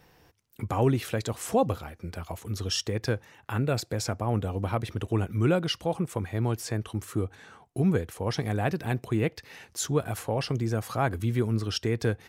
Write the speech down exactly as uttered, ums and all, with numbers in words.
baulich vielleicht auch vorbereiten darauf, unsere Städte anders, besser bauen. Darüber habe ich mit Roland Müller gesprochen vom Helmholtz-Zentrum für Umweltforschung. Er leitet ein Projekt zur Erforschung dieser Frage, wie wir unsere Städte